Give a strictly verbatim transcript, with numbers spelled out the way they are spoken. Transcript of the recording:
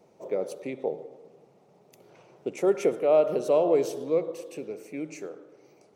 God's people. The Church of God has always looked to the future